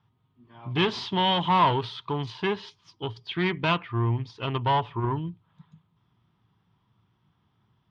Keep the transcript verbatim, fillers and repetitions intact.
This small house consists of three bedrooms and a bathroom.